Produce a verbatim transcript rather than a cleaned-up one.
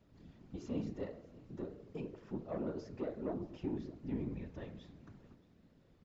He says that the eight food outlets get long queues during mealtimes.